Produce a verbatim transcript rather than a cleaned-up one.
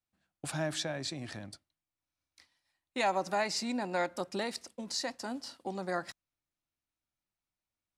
Of hij of zij is ingeënt? Ja, wat wij zien, en dat leeft ontzettend onder werkgevers.